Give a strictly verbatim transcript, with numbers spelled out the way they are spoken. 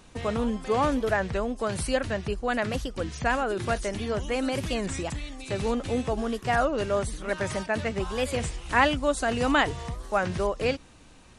con un dron durante un concierto en Tijuana, México, el sábado y fue atendido de emergencia. Según un comunicado de los representantes de iglesias, algo salió mal cuando él